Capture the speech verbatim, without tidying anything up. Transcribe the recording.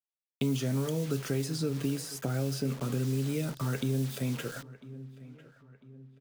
In general, the traces of these styles in other media are even fainter.